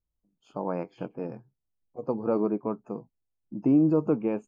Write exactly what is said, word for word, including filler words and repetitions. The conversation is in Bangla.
সবাই একসাথে কত ঘোরাঘুরি করতো। দিন যত গেছে